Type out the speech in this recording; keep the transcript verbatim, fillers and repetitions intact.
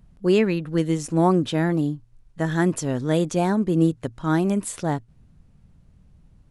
Wearied with his long journey, the hunter lay down beneath the pine and slept.